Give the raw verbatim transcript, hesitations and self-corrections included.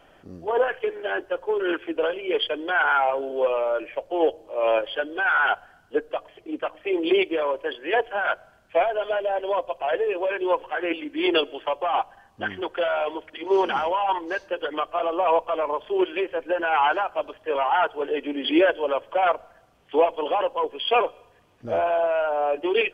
ولكن أن تكون الفيدرالية شماعة أو الحقوق شماعة لتقسيم ليبيا وتجزيتها، فهذا ما لا نوافق عليه ولن يوافق عليه الليبيين البسطاء. نحن كمسلمون عوام نتبع ما قال الله وقال الرسول، ليست لنا علاقة بافتراعات والإيديولوجيات والأفكار سواء في الغرب أو في الشرق. آه نريد